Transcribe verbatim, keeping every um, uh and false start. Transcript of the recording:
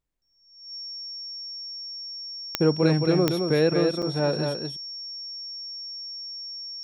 Pero por Pero por ejemplo ejemplo los los perros, o perros, o sea, sea, es- es-